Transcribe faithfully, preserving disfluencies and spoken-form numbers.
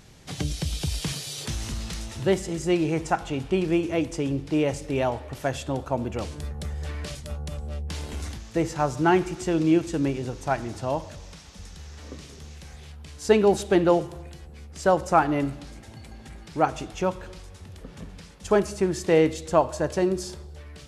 This is the Hitachi D V eighteen D S D L professional combi drill. This has ninety-two newton meters of tightening torque, single spindle, self-tightening ratchet chuck, twenty-two stage torque settings,